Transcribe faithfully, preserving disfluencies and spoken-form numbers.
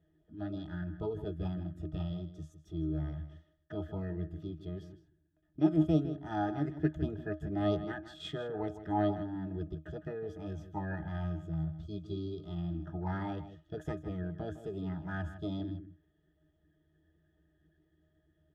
money on both of them today, just to uh, go forward with the futures. Another thing, uh, another quick thing for tonight, not sure what's going on with the Clippers as far as uh, P G and Kawhi. Looks like they were both sitting out last game.